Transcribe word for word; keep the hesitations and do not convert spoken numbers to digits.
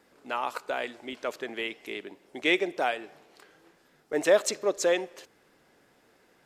Nachteil mit auf den Weg geben. Im Gegenteil, wenn sechzig Prozent